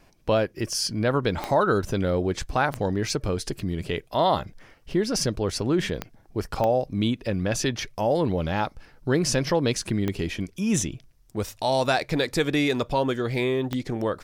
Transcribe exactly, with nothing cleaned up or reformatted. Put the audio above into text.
but it's never been harder to know which platform you're supposed to communicate on. Here's a simpler solution. With Call, Meet, and Message all in one app, RingCentral makes communication easy. With all that connectivity in the palm of your hand, you can work